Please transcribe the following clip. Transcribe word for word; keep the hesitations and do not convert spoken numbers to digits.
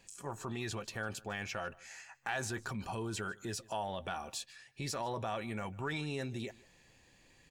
for, for me is what Terrence Blanchard as a composer is all about. He's all about, you know, bringing in the